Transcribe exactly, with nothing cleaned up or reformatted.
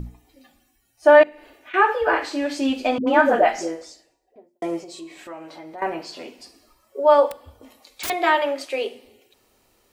So, have you actually received any other letters concerning this issue from ten Downing Street? Well, ten Downing Street